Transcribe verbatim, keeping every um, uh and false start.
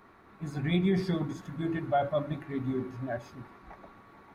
is a radio show distributed by Public Radio International.